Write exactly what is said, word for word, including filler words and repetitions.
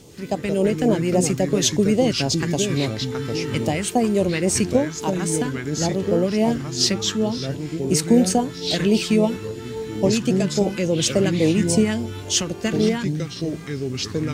Aldarrikapen honetan adierazitako eskubide eta askatasunak. Eta ez da inor bereziko, arraza, larru kolorea, sexua, hizkuntza, erlijioa, politikako edo bestelako iritzia, sorterria,